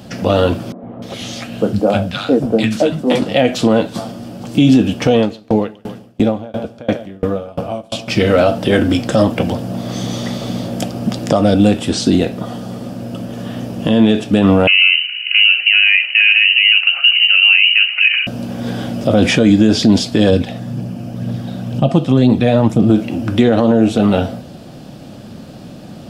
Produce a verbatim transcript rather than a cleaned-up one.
line. But, uh, but uh, it's, an it's excellent. excellent, easy to transport. You don't have to pack your uh, office chair out there to be comfortable. Thought I'd let you see it. And it's been around. Thought I'd show you this instead. I'll put the link down for the deer hunters and the